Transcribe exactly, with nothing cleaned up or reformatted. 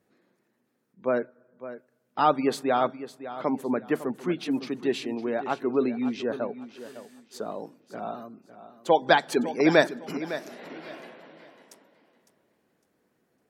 But, but obviously, I obviously I come from a different preaching tradition where I could really use your help. So, um, talk back to me. Amen. Amen.